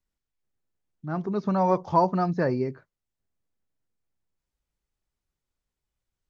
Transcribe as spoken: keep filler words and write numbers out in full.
नाम तुमने सुना होगा, खौफ नाम से आई है एक।